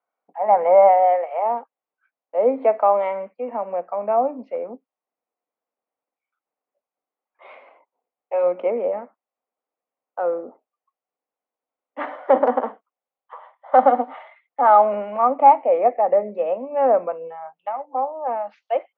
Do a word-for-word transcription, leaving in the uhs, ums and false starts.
Phải làm lẹ lẹ để cho con ăn, chứ không là con đói xỉu. Ừ, kiểu vậy đó. Ừ. Không, món khác thì rất là đơn giản, đó là mình, à, nấu món, a, steak.